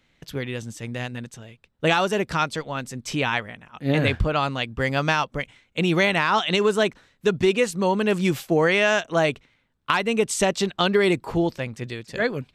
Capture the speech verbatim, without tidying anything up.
it's weird he doesn't sing that. And then it's like, like I was at a concert once and T I ran out yeah. and they put on like Bring 'Em Out. Bring, and he ran out and it was like the biggest moment of euphoria. Like, I think it's such an underrated, cool thing to do too. Great one.